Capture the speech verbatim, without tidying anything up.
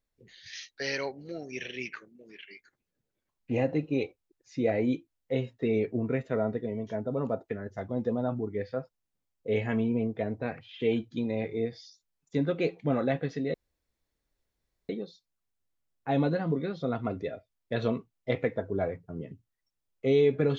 pero muy rico, muy rico. Fíjate que si hay este, un restaurante que a mí me encanta, bueno, para finalizar con el tema de las hamburguesas, es a mí me encanta Shaking, e- es, siento que, bueno, la especialidad de ellos, además de las hamburguesas, son las malteadas, que son espectaculares también. Eh, pero